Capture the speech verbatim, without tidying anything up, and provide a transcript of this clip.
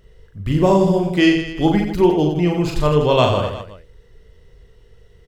বিবাহ হোমকে পবিত্র অগ্নি অনুষ্ঠানও বলা হয়।